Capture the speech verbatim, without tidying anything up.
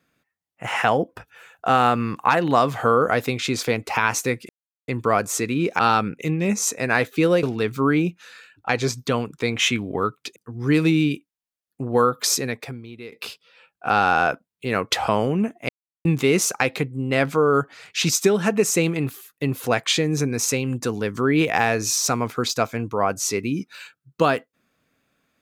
help. Um, I love her. I think she's fantastic in Broad City um, in this. And I feel like delivery, I just don't think she worked, really works in a comedic, uh, you know, tone. And in this, I could never, she still had the same inf- inflections and the same delivery as some of her stuff in Broad City, but